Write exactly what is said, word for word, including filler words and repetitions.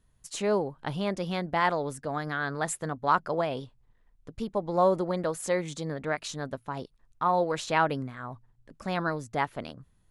It's true, a hand-to-hand battle was going on less than a block away. The people below the window surged in the direction of the fight. All were shouting now. The clamor was deafening.